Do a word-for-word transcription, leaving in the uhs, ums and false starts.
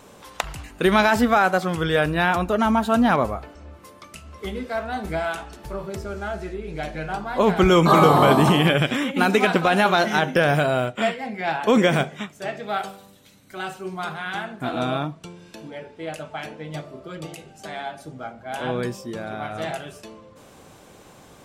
Terima kasih Pak atas pembeliannya. Untuk nama soundnya apa Pak? Ini karena nggak profesional jadi nggak ada namanya. Oh belum oh. belum Bali. Nanti kedepannya Pak ada. Kayaknya enggak. Oh enggak. Saya cuma kelas rumahan. Kalau uh-uh. Bu R T atau Pak R T-nya butuh nih saya sumbangkan. Oh siap. Cuma saya harus